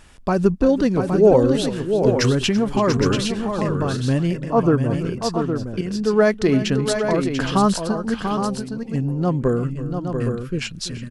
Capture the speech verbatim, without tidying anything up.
by the building of wharves, the dredging of harbors, and by many other methods. Indirect agents are constantly, constantly in number and efficiency.